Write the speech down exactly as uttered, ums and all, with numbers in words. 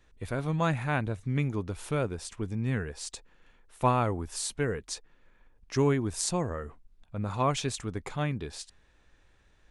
If ever my hand hath mingled the furthest with the nearest, fire with spirit, joy with sorrow, and the harshest with the kindest,